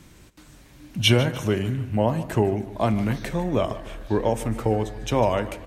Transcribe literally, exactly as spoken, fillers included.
Jacqueline, Michael, and Nicola were often called Jack.